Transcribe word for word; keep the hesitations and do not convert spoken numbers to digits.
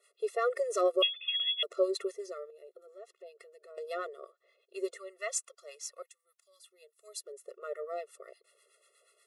He found Gonzalvo opposed with his army on the left bank of the Garigliano, either to invest the place or to repulse reinforcements that might arrive for it.